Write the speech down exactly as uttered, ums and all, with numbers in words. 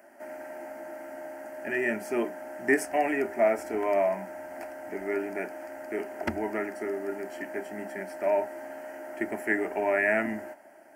And again, so this only applies to um, the version that the WarpLogic server version that you, that you need to install to configure O I M